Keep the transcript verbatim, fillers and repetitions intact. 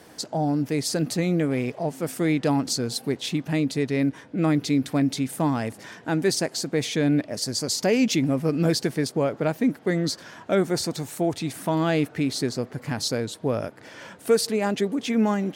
on the centenary of the Free Dancers, which he painted in nineteen twenty-five. And this exhibition is a staging of most of his work, but I think brings over sort of forty-five pieces of Picasso's work. Firstly, Andrew, would you mind